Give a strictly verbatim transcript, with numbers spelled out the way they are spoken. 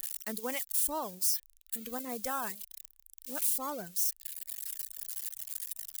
And when it falls, and when I die, what follows?